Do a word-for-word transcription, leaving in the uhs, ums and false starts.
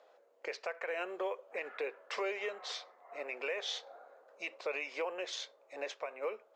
que está creando entre trillions en inglés y trillones en español.